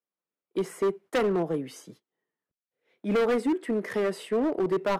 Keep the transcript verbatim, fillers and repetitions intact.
Et c'est tellement réussi. Il en résulte une création au départ